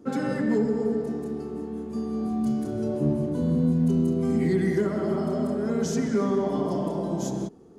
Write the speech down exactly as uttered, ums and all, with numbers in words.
Il y a un silence.